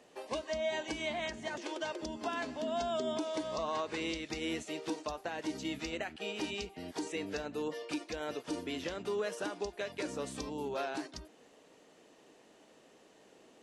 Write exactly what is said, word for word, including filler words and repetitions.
Ô D L S, ajuda por favor. Ó, oh, bebê, sinto falta de te ver aqui, sentando, quicando, beijando essa boca que é só sua.